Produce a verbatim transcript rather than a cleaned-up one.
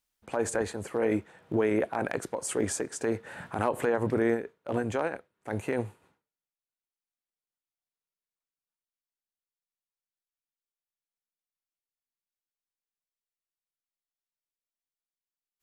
PlayStation three, Wii and Xbox three sixty, and hopefully everybody will enjoy it. Thank you.